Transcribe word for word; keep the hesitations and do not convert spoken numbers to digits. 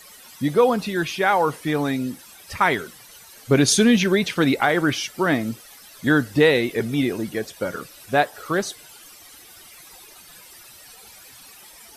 You go into your shower feeling tired, but as soon as you reach for the Irish Spring, your day immediately gets better. That crisp,